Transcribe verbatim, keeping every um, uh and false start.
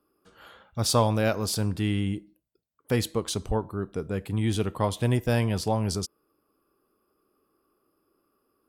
I saw on the Atlas M D Facebook support group that they can use it across anything as long as it's